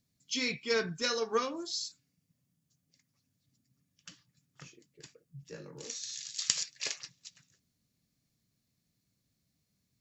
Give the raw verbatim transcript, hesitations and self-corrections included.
Jacob De La Rose. Jacob De La Rose.